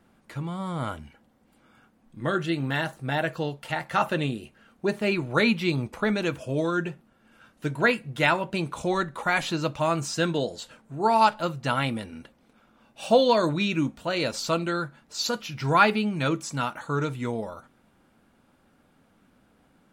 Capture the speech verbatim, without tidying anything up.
Come on. Merging mathematical cacophony with a raging primitive horde, the great galloping chord crashes upon cymbals, wrought of diamond. Whole are we to play asunder such driving notes not heard of yore.